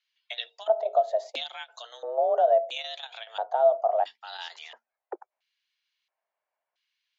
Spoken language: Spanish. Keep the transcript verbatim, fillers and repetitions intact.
El pórtico se cierra con un muro de piedra rematado por la espadaña.